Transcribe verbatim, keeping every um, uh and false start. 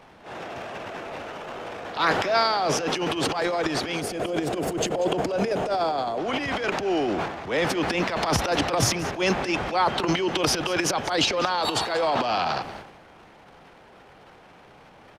A casa de um dos maiores vencedores do futebol do planeta, o Liverpool. O Anfield tem capacidade para cinquenta e quatro mil torcedores apaixonados, Caioba.